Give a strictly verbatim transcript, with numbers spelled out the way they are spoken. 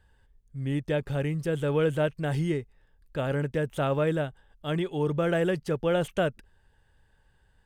मी त्या खारींच्या जवळ जात नाहीये कारण त्या चावायला आणि ओरबाडायला चपळ असतात.